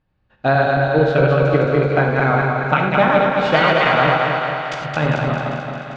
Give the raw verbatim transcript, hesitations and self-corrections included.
Uh, also, I'd like to give a big thank out, thank out, shout out, thank out.